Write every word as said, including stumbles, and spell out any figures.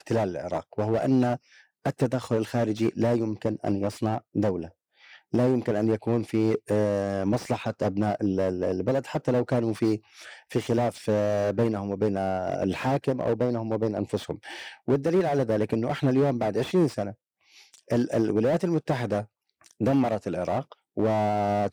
احتلال العراق، وهو أن التدخل الخارجي لا يمكن أن يصنع دولة، لا يمكن أن يكون في مصلحة أبناء البلد حتى لو كانوا في في خلاف بينهم وبين الحاكم أو بينهم وبين أنفسهم. والدليل على ذلك أنه إحنا اليوم بعد عشرين سنة الولايات المتحدة دمرت العراق و